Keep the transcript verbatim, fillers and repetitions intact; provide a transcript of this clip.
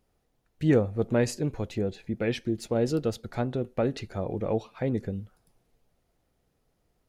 Bier wird meist importiert, wie beispielsweise das bekannte Baltika oder auch Heineken.